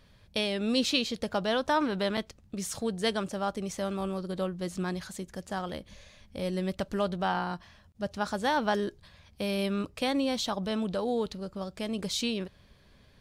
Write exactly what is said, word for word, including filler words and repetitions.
מישהי שתקבל אותם, ובאמת בזכות זה גם צברתי ניסיון מאוד מאוד גדול בזמן יחסית קצר למטפלות בטווח הזה, אבל כן יש הרבה מודעות וכבר כן ניגשים.